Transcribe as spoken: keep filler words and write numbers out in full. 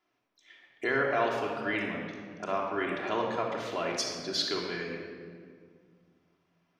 Air Alpha Greenland had operated helicopter flights in Disko Bay.